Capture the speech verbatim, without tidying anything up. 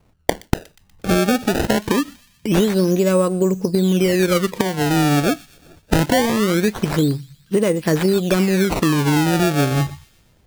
ebikukkako bizungira waggulu ku bimuli ebirabika obulungi ate era ng'enjuki zino zirabika ziyigga mubisi mu bimuli bino.